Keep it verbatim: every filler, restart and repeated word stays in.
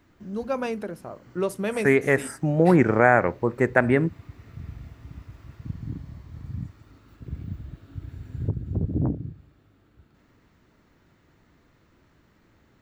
Nunca me ha interesado. Los memes Sí, sí. es muy raro, porque también